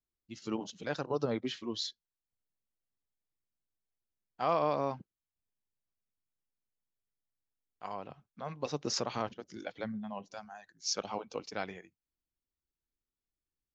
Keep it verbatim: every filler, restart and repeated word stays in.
يجيب فلوس وفي الاخر برضه ما يجيبش فلوس. اه اه اه. اه لا انا انبسطت الصراحه شويه الافلام اللي انا قلتها معاك دي الصراحه وانت قلت لي عليها دي.